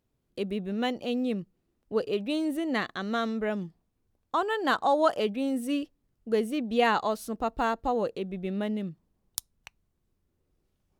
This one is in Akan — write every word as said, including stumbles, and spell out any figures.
Abibiman anim wɔ Edwindzi na Amambra mu. Ɔno na ɔwɔ Edwindzi guadzibea a ɔso papaapa wɔ Abibiman mu.